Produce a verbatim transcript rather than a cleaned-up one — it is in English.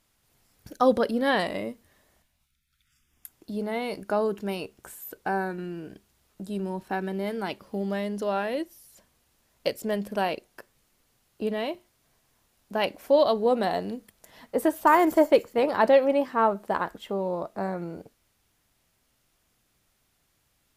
Oh, but you know, you know, gold makes um you more feminine, like hormones wise. It's meant to like, you know, like for a woman, it's a scientific thing. I don't really have the actual um